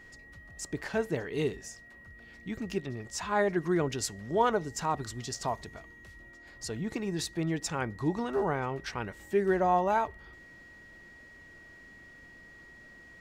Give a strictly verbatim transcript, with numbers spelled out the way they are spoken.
It's because there is. You can get an entire degree on just one of the topics we just talked about. So you can either spend your time Googling around trying to figure it all out,